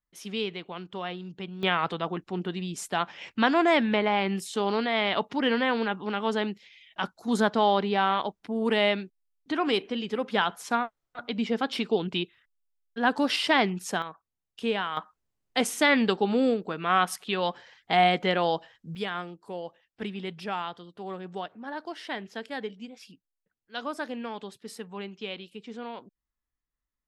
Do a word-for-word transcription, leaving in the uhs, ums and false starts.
Si vede quanto è impegnato da quel punto di vista, ma non è melenso, non è oppure non è una una cosa, mhmm, accusatoria, oppure te lo mette lì, te lo piazza e dice: "Facci i conti". La coscienza che ha, essendo comunque maschio, etero, bianco, privilegiato, tutto quello che vuoi, ma la coscienza che ha del dire: "Sì". La cosa che noto spesso e volentieri che ci sono